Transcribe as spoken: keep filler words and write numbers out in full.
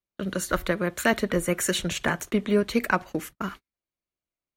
und ist auf der Webseite der Sächsischen Staatsbibliothek abrufbar.